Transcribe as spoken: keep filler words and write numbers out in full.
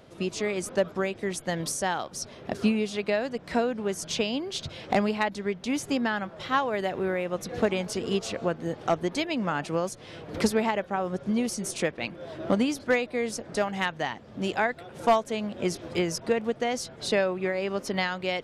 Feature is the breakers themselves. A few years ago, the code was changed, and we had to reduce the amount of power that we were able to put into each of the, of the dimming modules because we had a problem with nuisance tripping. Well, these breakers don't have that. The arc faulting is, is good with this, so you're able to now get